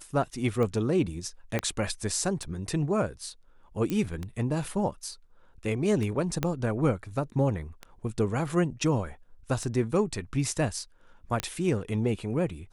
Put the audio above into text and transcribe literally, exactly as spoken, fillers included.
that either of the ladies expressed this sentiment in words, or even in their thoughts. They merely went about their work that morning with the reverent joy that a devoted priestess might feel in making ready